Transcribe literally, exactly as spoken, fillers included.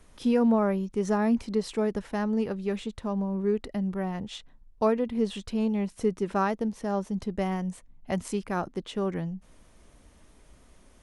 Kiyomori, desiring to destroy the family of Yoshitomo root and branch, ordered his retainers to divide themselves into bands and seek out the children.